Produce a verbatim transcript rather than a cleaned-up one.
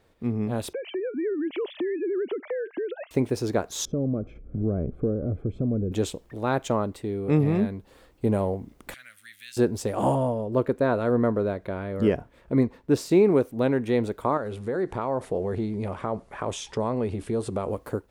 Mm-hmm. Uh, especially of the original series and the original characters. I think this has got so much right for uh, for someone to just latch onto mm-hmm. and, you know, kind of revisit and say, oh, look at that. I remember that guy. Or, yeah. I mean, the scene with Leonard James Akar is very powerful, where he, you know, how, how strongly he feels about what Kirk